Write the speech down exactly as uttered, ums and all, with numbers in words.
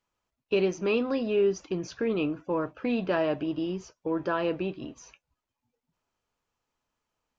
It is mainly used in screening for prediabetes or diabetes.